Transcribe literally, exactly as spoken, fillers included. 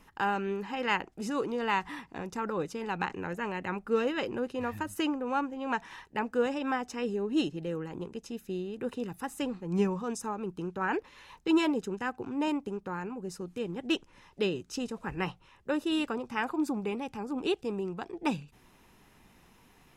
Um, hay là ví dụ như là uh, trao đổi trên là bạn nói rằng là đám cưới vậy đôi khi nó phát sinh, đúng không? Thế nhưng mà đám cưới hay ma chay hiếu hỉ thì đều là những cái chi phí đôi khi là phát sinh là nhiều hơn so với mình tính toán. Tuy nhiên thì chúng ta cũng nên tính toán một cái số tiền nhất định để chi cho khoản này. Đôi khi có những tháng không dùng đến hay tháng dùng ít thì mình vẫn để